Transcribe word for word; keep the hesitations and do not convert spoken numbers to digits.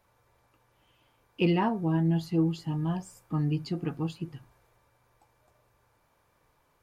El agua no se usa más con dicho propósito.